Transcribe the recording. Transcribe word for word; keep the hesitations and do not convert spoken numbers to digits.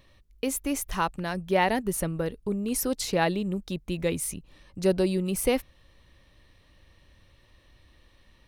ਇਸ ਦੀ ਸਥਾਪਨਾ ਗਿਆਰਾਂ ਦਸੰਬਰ ਉੱਨੀ ਸੌ ਛਿਆਲ਼ੀ ਨੂੰ ਕੀਤੀ ਗਈ ਸੀ ਜਦੋਂ ਯੂਨੀਸੈਫ